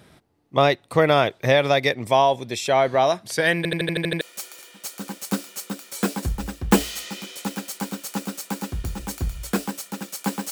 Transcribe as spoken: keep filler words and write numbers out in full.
Mate, Quino, how do they get involved with the show, brother? Send...